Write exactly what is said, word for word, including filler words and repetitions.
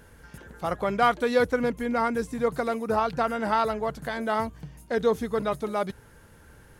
far ko darto yewtere men pinno hande studio kala ngudo haltanani haala gota kayda e dow fi ko darto laabi